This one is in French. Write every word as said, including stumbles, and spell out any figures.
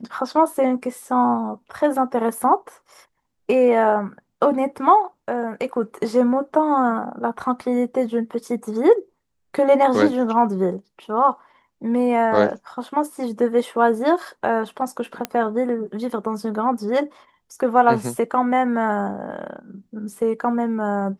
Franchement, c'est une question très intéressante. Et euh, honnêtement, euh, écoute, j'aime autant euh, la tranquillité d'une petite ville que l'énergie Ouais, d'une grande ville, tu vois. Mais ouais, euh, franchement, si je devais choisir, euh, je pense que je préfère ville- vivre dans une grande ville parce que voilà, mhm, c'est quand même, euh, c'est quand même euh,